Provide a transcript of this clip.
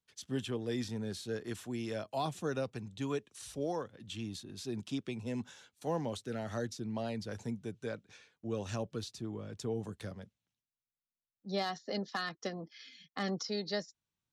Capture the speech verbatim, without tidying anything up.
spiritual laziness, uh, if we uh, offer it up and do it for Jesus and keeping him foremost in our hearts and minds, I think that that will help us to uh, to overcome it. Yes, in fact, and and to just